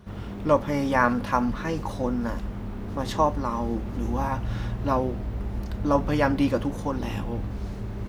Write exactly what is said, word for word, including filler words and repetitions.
เราพยายามทำให้คนน่ะมาชอบเราหรือว่าเราเราพยายามดีกับทุกคนแล้ว